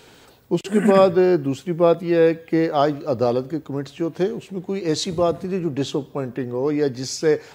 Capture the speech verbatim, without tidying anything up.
उसके बाद दूसरी बात यह है कि आज अदालत के कमेंट्स जो थे उसमें कोई ऐसी बात नहीं थी जो डिसअपॉइंटिंग हो या जिससे